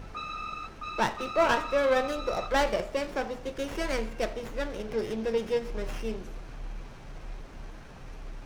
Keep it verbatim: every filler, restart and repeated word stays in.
But people are still running to apply that same sophistication and skepticism into intelligence machines.